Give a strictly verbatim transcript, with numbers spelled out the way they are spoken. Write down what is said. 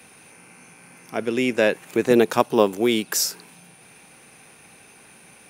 I believe that within a couple of weeks